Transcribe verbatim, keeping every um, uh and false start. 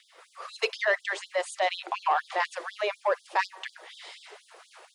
who the characters in this study are. That's a really important factor.